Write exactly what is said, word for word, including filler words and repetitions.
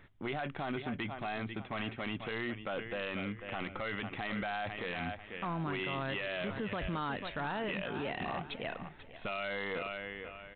we had kind of some big plans for twenty twenty-two, but then kind of COVID came back, and oh my we, god, yeah, this is like March, right? Yeah, yeah, yeah. So